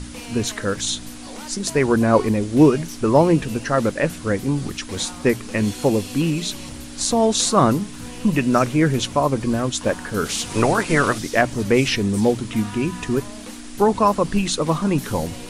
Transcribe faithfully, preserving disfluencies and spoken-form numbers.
this curse. Since they were now in a wood belonging to the tribe of Ephraim, which was thick and full of bees, Saul's son, who did not hear his father denounce that curse, nor hear of the approbation the multitude gave to it, broke off a piece of a honeycomb